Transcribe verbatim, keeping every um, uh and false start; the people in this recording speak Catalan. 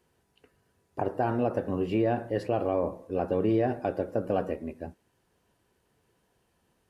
Per tant, la tecnologia és la raó i la teoria el tractat de la tècnica.